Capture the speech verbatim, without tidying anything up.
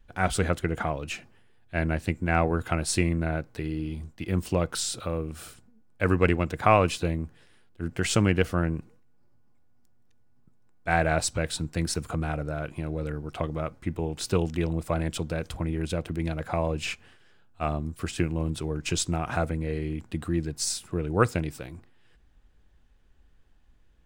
absolutely have to go to college. And I think now we're kind of seeing that the the influx of everybody went to college thing, there, there's so many different bad aspects and things that have come out of that. You know, whether we're talking about people still dealing with financial debt twenty years after being out of college um, for student loans, or just not having a degree that's really worth anything.